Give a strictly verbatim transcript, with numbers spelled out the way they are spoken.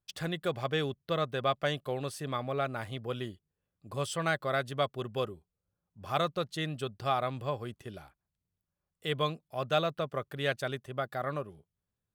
ଆନୁଷ୍ଠାନିକ ଭାବେ ଉତ୍ତର ଦେବାପାଇଁ କୌଣସି ମାମଲା ନାହିଁ ବୋଲି ଘୋଷଣା କରାଯିବା ପୂର୍ବରୁ ଭାରତ-ଚୀନ ଯୁଦ୍ଧ ଆରମ୍ଭ ହୋଇଥିଲା, ଏବଂ ଅଦାଲତ ପ୍ରକ୍ରିୟା ଚାଲିଥିବା କାରଣରୁ